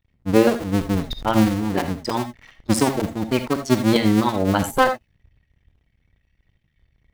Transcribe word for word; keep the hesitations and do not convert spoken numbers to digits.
de Vichy. Je parle au niveau d'habitants qui sont confrontés quotidiennement au massacre